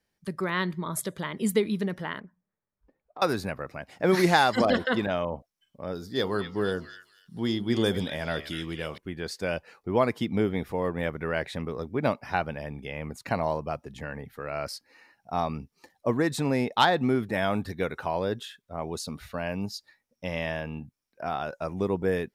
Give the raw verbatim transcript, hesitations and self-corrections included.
the grand master plan? Is there even a plan? Oh, there's never a plan. I mean, we have like, you know, uh, yeah, we're, we're, we, we live in anarchy. We don't, we just, uh, we want to keep moving forward. We have a direction, but like, we don't have an end game. It's kind of all about the journey for us. Um, originally I had moved down to go to college, uh, with some friends, and, uh, a little bit